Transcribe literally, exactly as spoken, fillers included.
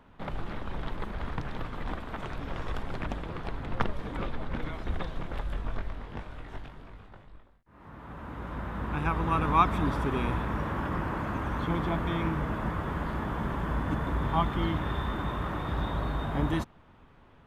I have a lot of options today. Show jumping, hockey, and this